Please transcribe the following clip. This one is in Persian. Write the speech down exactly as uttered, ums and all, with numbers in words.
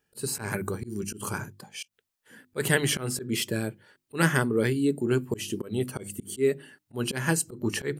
سحرگاهی وجود خواهد داشت. با کمی شانس بیشتر، اونا همراهی یه گروه پشتیبانی تاکتیکی مجهز به قوچهای